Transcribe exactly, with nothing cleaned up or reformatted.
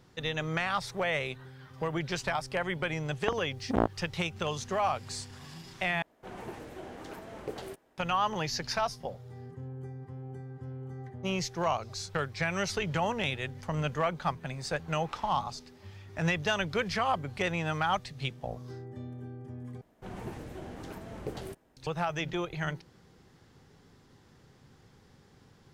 in a mass way where we just ask everybody in the village to take those drugs. And phenomenally successful. These drugs are generously donated from the drug companies at no cost, and they've done a good job of getting them out to people. With how they do it here in